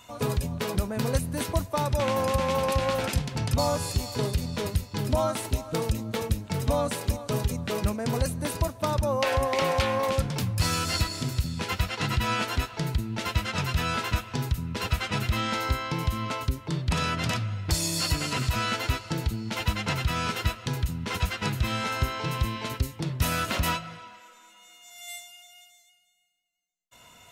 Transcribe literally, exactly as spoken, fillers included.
No me molestes, por favor. Mosquito, mosquito, mosquito, no me molestes, por favor.